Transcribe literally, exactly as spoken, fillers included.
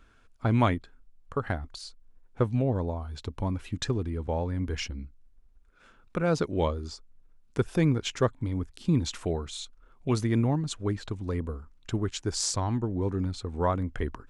I might, perhaps, have moralized upon the futility of all ambition. But as it was, the thing that struck me with keenest force was the enormous waste of labor to which this somber wilderness of rotting paper